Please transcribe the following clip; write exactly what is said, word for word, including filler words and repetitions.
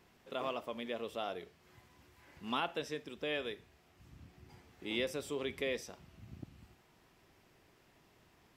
trajo a la familia Rosario. Mátense entre ustedes y esa es su riqueza.